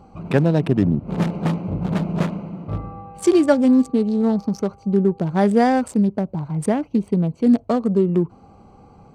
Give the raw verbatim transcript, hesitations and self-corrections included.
Canal Académie. Si les organismes vivants sont sortis de l'eau par hasard, ce n'est pas par hasard qu'ils se maintiennent hors de l'eau.